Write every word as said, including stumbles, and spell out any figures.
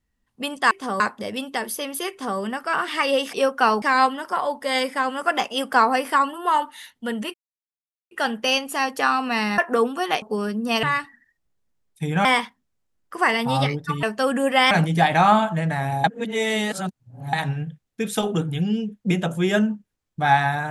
Biên tập thử để biên tập xem xét thử nó có hay hay yêu cầu không, nó có ok không, nó có đạt yêu cầu hay không, đúng không? Mình viết content sao cho mà đúng với lại của nhà ra. Thì nó À, có phải là như ờ, vậy thì không? Đầu tư đưa ra. là như vậy đó, nên là anh tiếp xúc được những biên tập viên và